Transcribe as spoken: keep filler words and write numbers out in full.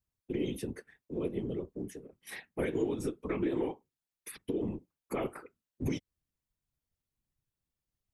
рейтинг Владимира Путина. Поэтому вот проблема в том, как вы